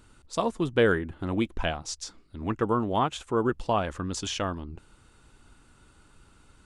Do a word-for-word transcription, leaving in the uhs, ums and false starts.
South was buried, and a week passed, and Winterbourne watched for a reply from Missus Sharman.